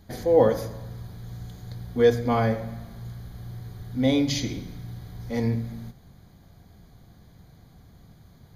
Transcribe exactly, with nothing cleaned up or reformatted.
forth with my main sheet. And